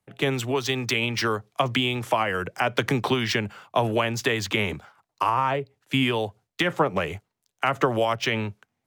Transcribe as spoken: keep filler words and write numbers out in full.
Atkins was in danger of being fired at the conclusion of Wednesday's game. I feel differently after watching